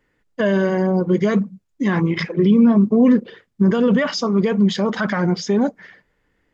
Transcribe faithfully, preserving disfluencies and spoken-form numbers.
آه بجد، يعني خلينا نقول ان ده اللي بيحصل بجد، مش هنضحك على نفسنا.